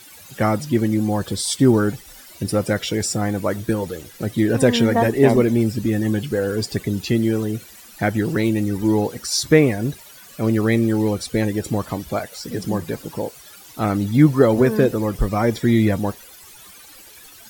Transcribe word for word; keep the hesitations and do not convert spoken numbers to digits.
God's given you more to steward. And so that's actually a sign of like building. Like you, that's actually mm, like, that's that good. Is what it means to be an image bearer, is to continually have your reign and your rule expand. And when your reign and your rule expand, it gets more complex. It gets more difficult. Um, you grow with mm. it. The Lord provides for you. You have more